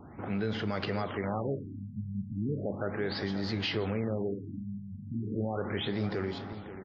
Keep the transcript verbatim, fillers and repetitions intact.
când însul m-a chemat prima oară, eu asta trebuie să-și zic și eu mâine, urmare președintelui